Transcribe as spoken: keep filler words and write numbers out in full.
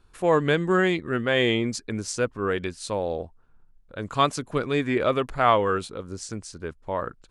For memory remains in the separated soul, and consequently the other powers of the sensitive part.